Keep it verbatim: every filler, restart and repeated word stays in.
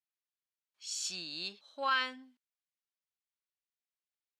喜欢